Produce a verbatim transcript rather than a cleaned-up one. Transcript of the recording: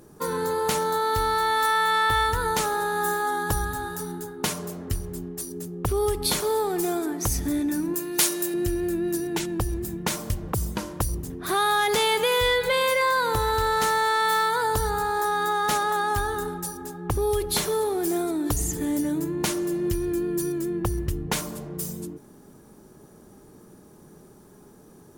पूछो ना सनम हाले दिल मेरा, पूछो ना सनम।